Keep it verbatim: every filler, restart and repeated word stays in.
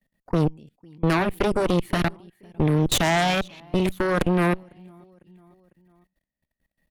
Quindi non il frigorifero, non c'è il forno,